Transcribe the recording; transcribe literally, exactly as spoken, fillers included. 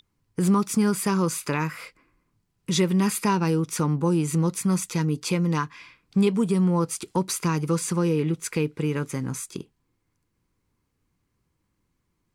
Zmocnil sa ho strach, že v nastávajúcom boji s mocnosťami temna nebude môcť obstáť vo svojej ľudskej prirodzenosti.